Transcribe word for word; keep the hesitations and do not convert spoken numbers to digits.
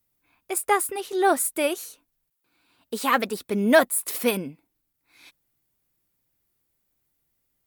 Ist das nicht lustig? Ich habe dich benutzt, Finn.